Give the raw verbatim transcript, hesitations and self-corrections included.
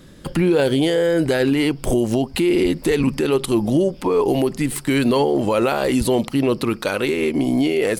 Plus à rien d'aller provoquer tel ou tel autre groupe au motif que non, voilà, ils ont pris notre carré minier,